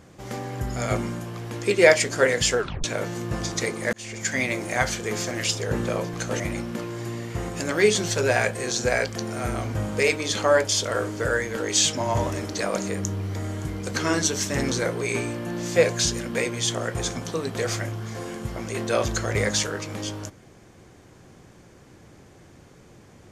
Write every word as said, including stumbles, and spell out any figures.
Um, pediatric cardiac surgeons have to take extra training after they finish their adult training. And the reason for that is that um, babies' hearts are very, very small and delicate. The kinds of things that we fix in a baby's heart is completely different from the adult cardiac surgeons.